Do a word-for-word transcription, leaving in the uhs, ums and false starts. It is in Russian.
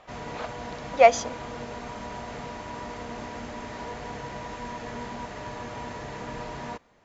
Ясень.